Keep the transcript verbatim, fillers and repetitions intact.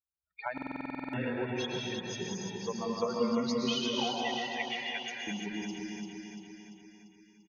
keine methodische Intention, sondern soll die mystische Authentizität symbolisieren.